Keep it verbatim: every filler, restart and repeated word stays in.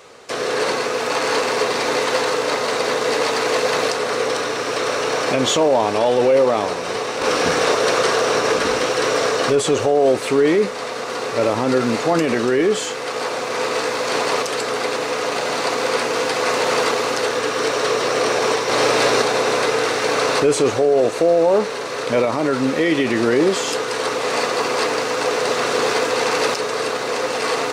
And so on, all the way around. This is hole three at one hundred twenty degrees. This is hole four at one hundred eighty degrees.